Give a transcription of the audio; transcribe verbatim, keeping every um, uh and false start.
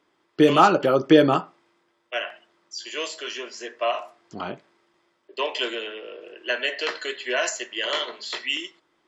P M A, la période P M A. Voilà, chose que je ne faisais pas. Ouais. Donc le, la méthode que tu as, c'est bien, on suit